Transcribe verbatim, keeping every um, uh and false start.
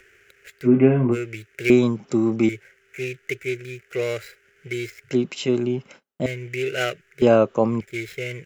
Students will be trained to be critically cross descriptively and build up their communication